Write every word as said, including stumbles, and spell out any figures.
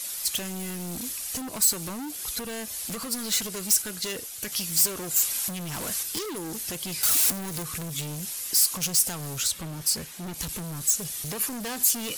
tym osobom, które wychodzą ze środowiska, gdzie takich wzorów nie miały. Ilu takich młodych ludzi skorzystało już z pomocy, metapomocy? Do fundacji